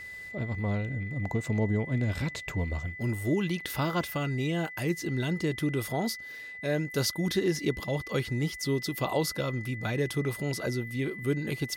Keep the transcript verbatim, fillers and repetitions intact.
einfach mal im, am Golf von Morbihan eine Radtour machen. Und wo liegt Fahrradfahren näher als im Land der Tour de France? Ähm, das Gute ist, ihr braucht euch nicht so zu verausgaben wie bei der Tour de France. Also wir würden euch jetzt